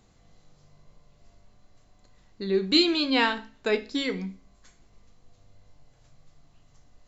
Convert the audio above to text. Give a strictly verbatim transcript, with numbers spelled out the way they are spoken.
люби меня таким